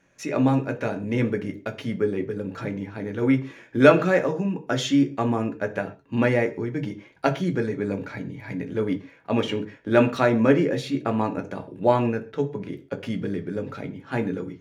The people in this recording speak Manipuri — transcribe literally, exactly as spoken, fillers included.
ꯁꯤ ꯑꯃꯥꯡ ꯑꯇꯥ ꯅꯦꯝꯕꯒꯤ ꯑꯀꯤꯕ ꯂꯩꯕ ꯂꯝꯈꯥꯏꯅꯤ ꯍꯥꯏꯅ ꯂꯧꯏ꯫ ꯂꯝꯈꯥꯏ ꯑꯍꯨꯝ ꯑꯁꯤ ꯑꯃꯥꯡ ꯑꯇꯥ ꯃꯌꯥꯏ ꯑꯣꯏꯕꯒꯤ ꯑꯀꯤꯕ ꯂꯩꯕ ꯂꯝꯈꯥꯏꯅꯤ ꯍꯥꯏꯅ ꯂꯧꯏ꯫ ꯑꯃꯁꯨꯡ ꯂꯝꯈꯥꯏ ꯃꯔꯤ ꯑꯁꯤ ꯑꯃꯥꯡ ꯑꯇꯥ ꯋꯥꯡꯅ ꯊꯣꯛꯄꯒꯤ ꯑꯀꯤꯕ ꯂꯩꯕ ꯂꯝꯈꯥꯏꯅꯤ ꯍꯥꯏꯅ ꯂꯧꯏ꯫